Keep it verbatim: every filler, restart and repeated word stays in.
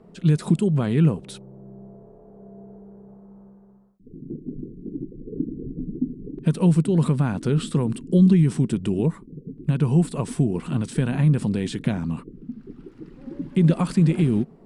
Let goed op waar je loopt. Het overtollige water stroomt onder je voeten door naar de hoofdafvoer aan het verre einde van deze kamer. In de achttiende eeuw